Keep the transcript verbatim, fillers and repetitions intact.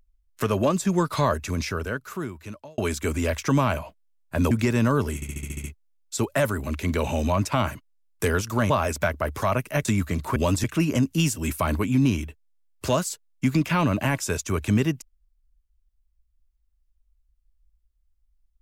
For the ones who work hard to ensure their crew can always go the extra mile, and they'll get in early so everyone can go home on time. There's Grainger, supplies backed by Product X, so you can quickly and easily find what you need. Plus, you can count on access to a committed